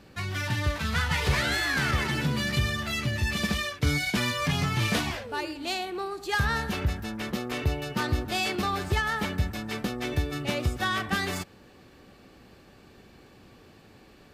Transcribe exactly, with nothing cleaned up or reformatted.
Bailemos ya, cantemos ya esta canción.